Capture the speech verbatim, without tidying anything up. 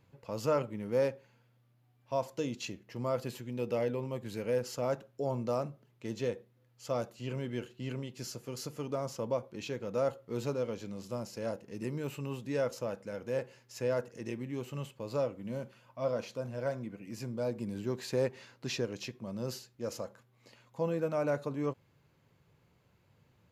pazar günü ve hafta içi cumartesi günde dahil olmak üzere saat ondan gece saat yirmi bir yirmi iki sıfır sıfırdan sabah beşe kadar özel aracınızdan seyahat edemiyorsunuz. Diğer saatlerde seyahat edebiliyorsunuz. Pazar günü araçtan herhangi bir izin belgeniz yok ise dışarı çıkmanız yasak. Konuyla alakalı yorum